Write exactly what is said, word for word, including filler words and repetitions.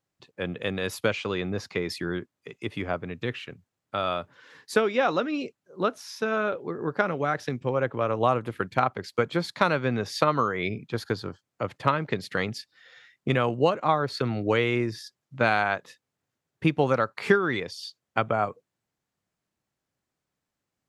and and especially in this case, you're if you have an addiction. Uh, so yeah, let me let's uh, we're, we're kind of waxing poetic about a lot of different topics, but just kind of in the summary, just because of of time constraints, you know, what are some ways that people that are curious about